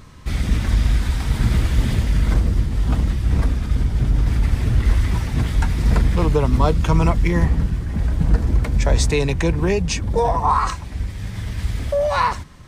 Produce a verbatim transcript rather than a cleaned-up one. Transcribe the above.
A little bit of mud coming up here. Try staying a good ridge.